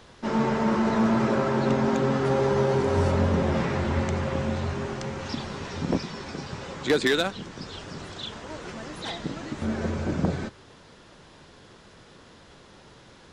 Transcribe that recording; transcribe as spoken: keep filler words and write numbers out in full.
Did you guys hear that?